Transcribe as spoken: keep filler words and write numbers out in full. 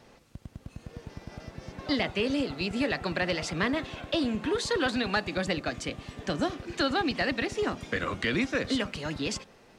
La tele, el vídeo, la compra de la semana e incluso los neumáticos del coche. Todo, todo a mitad de precio. ¿Pero qué dices? Lo que oyes.